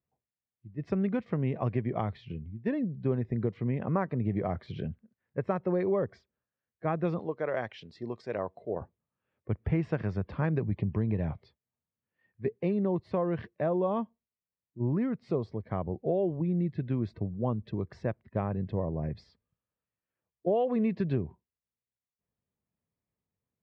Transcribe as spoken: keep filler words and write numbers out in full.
You did something good for me, I'll give you oxygen. You didn't do anything good for me, I'm not going to give you oxygen. That's not the way it works. God doesn't look at our actions, he looks at our core. But Pesach is a time that we can bring it out. Ve'eino tzarich ela lirtzos lekabel. All we need to do is to want to accept God into our lives. All we need to do.